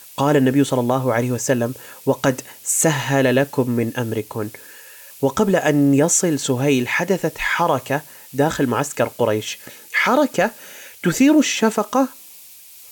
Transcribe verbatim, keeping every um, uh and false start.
قال النبي صلى الله عليه وسلم: وقد سهل لكم من أمركم. وقبل أن يصل سهيل حدثت حركة داخل معسكر قريش، حركة تثير الشفقة